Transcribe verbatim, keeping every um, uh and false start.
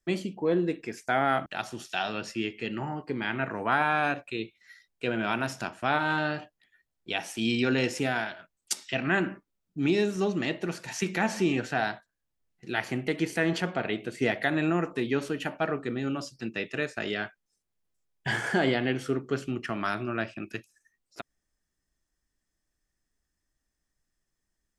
México, él de que estaba asustado así, de que no, que me van a robar, que, que me van a estafar, y así yo le decía, Hernán, mides dos metros, casi, casi, o sea, la gente aquí está bien chaparrita, si acá en el norte yo soy chaparro que mide unos setenta y tres, allá, allá en el sur pues mucho más, ¿no? La gente